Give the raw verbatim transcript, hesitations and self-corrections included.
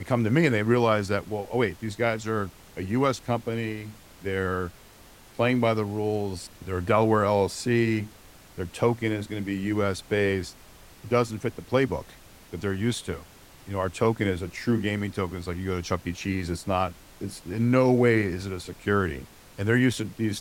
They come to me and they realize that, well, oh wait, these guys are a U S company. They're playing by the rules. They're a Delaware L L C. Their token is going to be U S based. It doesn't fit the playbook that they're used to. You know, our token is a true gaming token. It's like you go to Chuck E. Cheese. It's not, it's in no way is it a security. And they're used to these